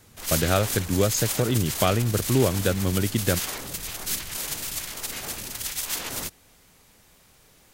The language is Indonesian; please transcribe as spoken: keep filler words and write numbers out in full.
Padahal kedua sektor ini paling berpeluang dan memiliki dampak